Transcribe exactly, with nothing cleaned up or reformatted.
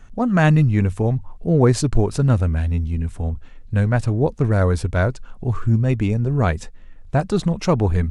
One man in uniform always supports another man in uniform, no matter what the row is about or who may be in the right. That does not trouble him.